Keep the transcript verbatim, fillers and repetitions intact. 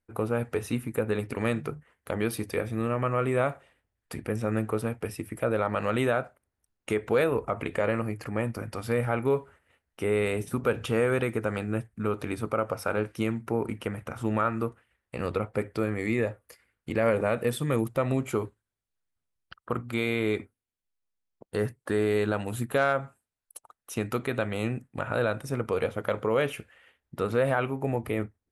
cosas específicas del instrumento. En cambio, si estoy haciendo una manualidad, estoy pensando en cosas específicas de la manualidad que puedo aplicar en los instrumentos. Entonces es algo que es súper chévere, que también es- lo utilizo para pasar el tiempo y que me está sumando en otro aspecto de mi vida. Y la verdad, eso me gusta mucho porque este, la música siento que también más adelante se le podría sacar provecho. Entonces es algo como que